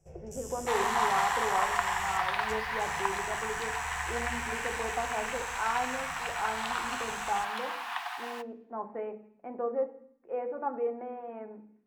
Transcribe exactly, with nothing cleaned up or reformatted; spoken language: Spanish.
Es difícil cuando uno va a probar en una universidad pública porque uno incluso puede pasarse años y años intentando y no sé, entonces eso también me,